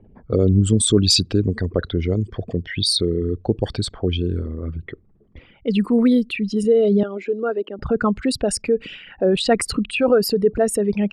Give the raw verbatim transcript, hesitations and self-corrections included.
euh, nous ont sollicité, donc Impact Jeunes, pour qu'on puisse euh, coporter ce projet euh, avec eux. Et du coup, oui, tu disais, il y a un jeu de mots avec un truc en plus parce que euh, chaque structure se déplace avec un